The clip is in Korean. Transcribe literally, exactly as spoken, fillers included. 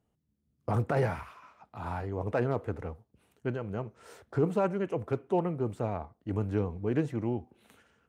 왕따야. 아, 이 왕따 연합회더라고. 왜냐면, 검사 중에 좀 겉도는 검사, 임원정, 뭐 이런 식으로